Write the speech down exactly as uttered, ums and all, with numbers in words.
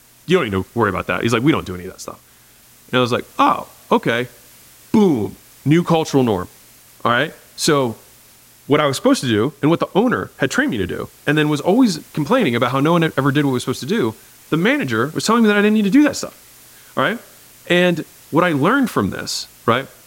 You don't need to worry about that. He's like, we don't do any of that stuff. And I was like, oh, okay. Boom. New cultural norm. All right. So what I was supposed to do and what the owner had trained me to do, and then was always complaining about how no one ever did what we were supposed to do, the manager was telling me that I didn't need to do that stuff. All right. And what I learned from this, right,